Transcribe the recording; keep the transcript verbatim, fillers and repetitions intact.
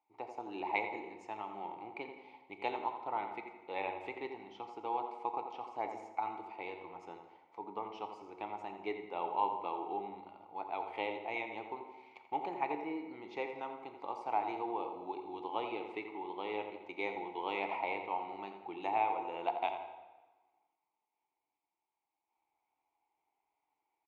بتحصل لحياة الإنسان عمومًا. ممكن نتكلم أكتر عن فك عن فكرة إن الشخص دوّة فقد شخص عزيز عنده في حياته مثلًا، فقدان شخص إذا كان مثلًا جد أو أب أو أم و أو خال أيًا يكن. ممكن الحاجات دي م شايف إنها ممكن تأثّر عليه هو و وتغيّر فكره وتغيّر اتجاهه وتغيّر حياته عمومًا كلّها والّا لأ؟